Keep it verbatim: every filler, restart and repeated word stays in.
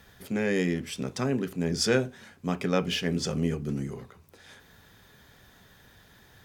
לפני שנתיים לפני זה, מקהלה בשם זמיר בניו יורק.